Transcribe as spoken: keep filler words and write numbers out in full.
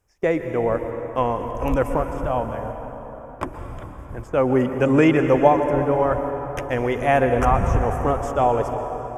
escape door um, on their front stall there. And so we deleted the walk-through door and we added an optional front stall